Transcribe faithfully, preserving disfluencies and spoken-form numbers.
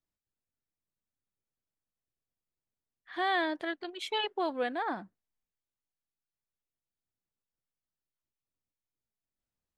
হ্যাঁ, তাহলে তুমি সেই পড়বে না?